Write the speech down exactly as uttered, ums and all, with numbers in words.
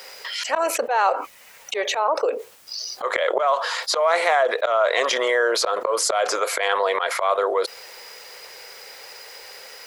Tell us about your childhood. Okay, well, so I had uh, engineers on both sides of the family. My father was